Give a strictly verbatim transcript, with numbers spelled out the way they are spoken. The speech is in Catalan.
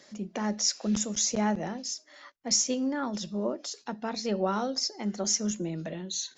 entitats consorciades assigna els vots a parts iguals entre els seus membres.